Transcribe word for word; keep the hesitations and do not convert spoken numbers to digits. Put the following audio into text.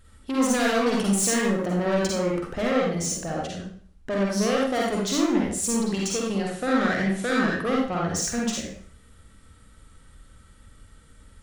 He was not only concerned with the military preparedness of Belgium, but observed that the Germans seemed to be taking a firmer and firmer grip on his country.